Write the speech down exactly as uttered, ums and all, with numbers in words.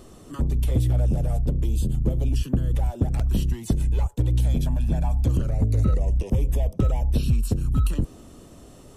Not the cage, gotta let out the beast. Revolutionary, gotta let out the streets. Locked in the cage, I'ma let out the, let out the, let out the. Wake up, get out the sheets. We can't